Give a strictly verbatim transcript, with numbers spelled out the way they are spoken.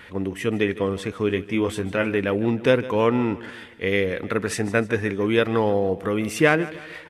conducción del Consejo Directivo Central de la UNTER con eh, representantes del gobierno provincial.